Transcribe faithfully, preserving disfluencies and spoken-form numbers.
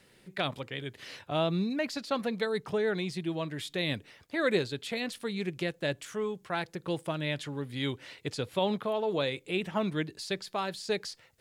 complicated, um, makes it something very clear and easy to understand. Here it is, a chance for you to get that true practical financial review. It's a phone call away, eight hundred, six five six,